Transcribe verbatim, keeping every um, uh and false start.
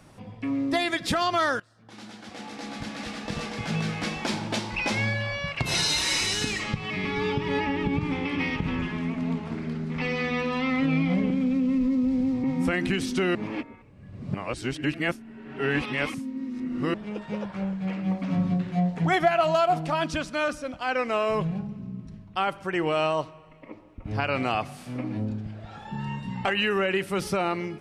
David Chalmers. Thank you, Stu. No, it's just We've had a lot of consciousness, and I don't know, I've pretty well had enough. Are you ready for some